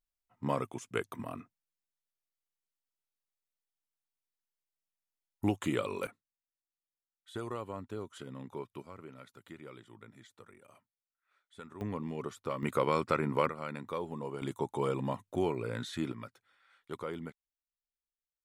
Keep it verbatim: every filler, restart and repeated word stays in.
Markus Beckman. Lukijalle. Seuraavaan teokseen on koottu harvinaista kirjallisuuden historiaa. Sen rungon muodostaa Mika Valtarin varhainen kauhunovellikokoelma Kuolleen silmät, joka ilmestyi